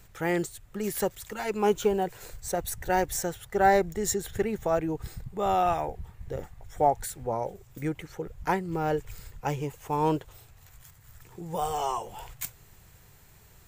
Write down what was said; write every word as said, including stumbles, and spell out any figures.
Friends, please subscribe my channel. Subscribe, subscribe. This is free for you. Wow, the fox. Wow, beautiful animal I have found. Wow.